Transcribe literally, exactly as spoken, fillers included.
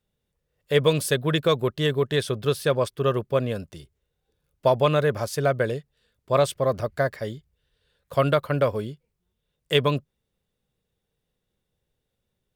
ଏବଂ ସେଗୁଡ଼ିକ ଗୋଟିଏ ଗୋଟିଏ ସୁଦୃଶ୍ୟ ବସ୍ତୁର ରୂପ ନିଅନ୍ତି, ପବନରେ ଭାସିଲାବେଳେ ପରସ୍ପର ଧକ୍କା ଖାଇ, ଖଣ୍ଡ ଖଣ୍ଡ ହୋଇ, ଏବଂ